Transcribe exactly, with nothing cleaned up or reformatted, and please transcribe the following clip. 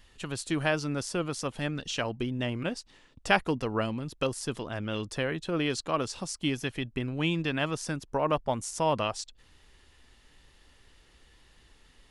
Each of us two has, in the service of him that shall be nameless, tackled the Romans, both civil and military, till he has got as husky as if he'd been weaned and ever since brought up on sawdust.